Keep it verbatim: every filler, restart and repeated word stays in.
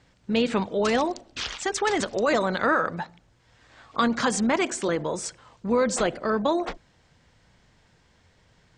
Made from oil? Since when is oil an herb? On cosmetics labels, words like herbal,